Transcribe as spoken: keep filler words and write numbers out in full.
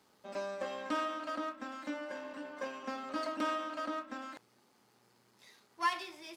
What is this